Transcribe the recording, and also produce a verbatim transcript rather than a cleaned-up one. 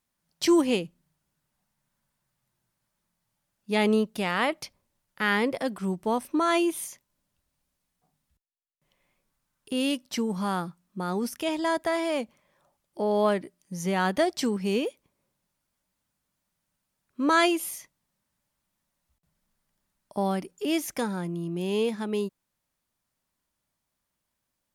चूहे यानी cat and a group of mice. एक चूहा माउस कहलाता है और ज्यादा चूहे माइस. और इस कहानी में हमें